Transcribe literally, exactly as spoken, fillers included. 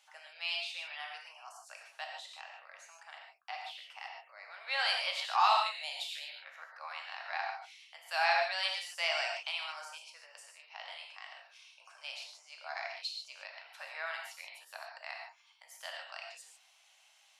in the mainstream and everything else is like a fetish category, some kind of extra category, when really it should all be mainstream if we're going that route. And so I would really just say, like, anyone listening to this, if you've had any kind of inclination to do art, you should do it and put your own experiences out there instead of like just